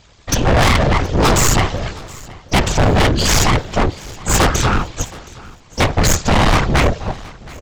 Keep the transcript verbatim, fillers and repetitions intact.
quatre-vingt-dix-sept, cinquante,